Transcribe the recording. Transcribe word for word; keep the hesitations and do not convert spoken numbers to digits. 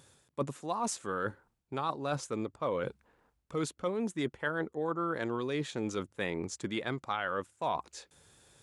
But the philosopher, not less than the poet, postpones the apparent order and relations of things to the empire of thought.